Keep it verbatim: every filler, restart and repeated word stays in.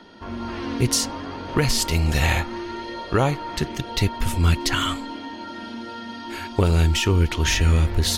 It's resting there, right at the tip of my tongue. Well, I'm sure it'll show up as